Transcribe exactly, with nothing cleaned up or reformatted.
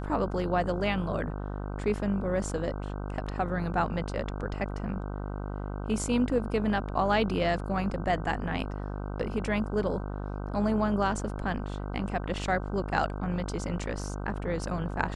probably why the landlord, Trifon Borisovich, kept hovering about Mitya to protect him. He seemed to have given up all idea of going to bed that night, but he drank little, only one glass of punch, and kept a sharp lookout on Mitya's interests after his own fashion.